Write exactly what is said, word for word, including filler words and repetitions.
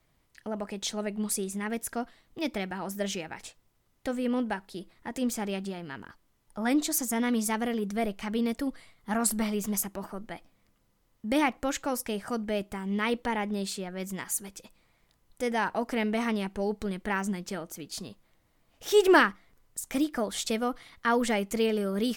Lebo keď človek musí ísť na vecko, netreba ho zdržiavať. To viem od babky a tým sa riadi aj mama. Len čo sa za nami zavreli dvere kabinetu, rozbehli sme sa po chodbe. Behať po školskej chodbe je tá najparadnejšia vec na svete. Teda okrem behania po úplne prázdnej telocvični. Chyť ma! Skríkol Števo a už aj trielil rýchlo